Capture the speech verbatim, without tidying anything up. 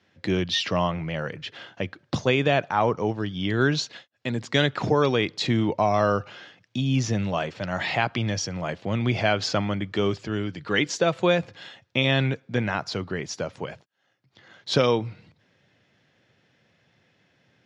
good, strong marriage. Like play that out over years, and it's going to correlate to our ease in life and our happiness in life when we have someone to go through the great stuff with and the not so great stuff with. So